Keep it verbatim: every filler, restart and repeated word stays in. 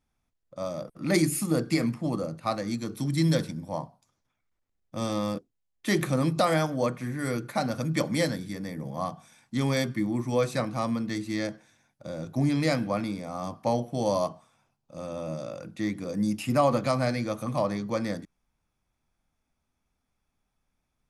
呃类似的店铺的它的一个租金的情况。呃，这可能当然我只是看的很表面的一些内容啊，因为比如说像他们这些呃供应链管理啊，包括呃这个你提到的刚才那个很好的一个观点。